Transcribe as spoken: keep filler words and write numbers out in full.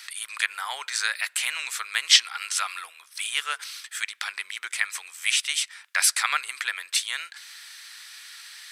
eben genau diese Erkennung von Menschenansammlung wäre für die Pandemiebekämpfung wichtig. Das kann man implementieren.